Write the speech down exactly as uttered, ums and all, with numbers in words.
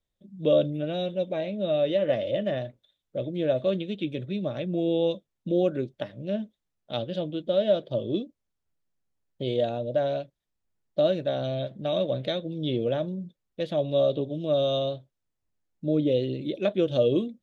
bên nó nó bán ờ, giá rẻ nè, rồi cũng như là có những cái chương trình khuyến mãi mua mua được tặng á. Ờ cái xong tôi tới ờ, thử thì ờ, người ta tới người ta nói quảng cáo cũng nhiều lắm, cái xong ờ, tôi cũng ờ, mua về lắp vô thử.